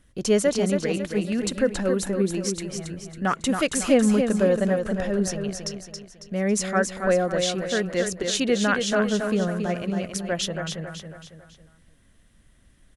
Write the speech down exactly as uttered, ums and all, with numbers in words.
It is at any rate for you to propose the release to him, not to fix him with the burthen of proposing it. Mary's heart quailed as she heard this, but she did not show her feeling by any expression on her.